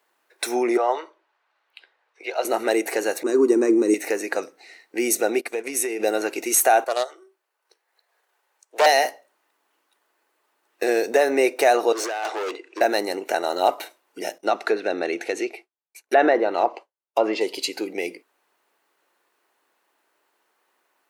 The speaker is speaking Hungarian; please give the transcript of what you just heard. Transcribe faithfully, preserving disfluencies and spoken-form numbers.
William, aki aznap merítkezett meg, ugye megmerítkezik a vízben, mikve vizében az, aki tisztátalan, de, de még kell hozzá, hogy lemenjen utána a nap, ugye napközben merítkezik, lemegy a nap, az is egy kicsit úgy még